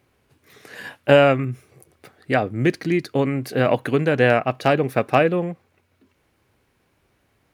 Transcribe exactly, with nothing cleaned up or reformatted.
Ähm, ja, Mitglied und, äh, auch Gründer der Abteilung Verpeilung.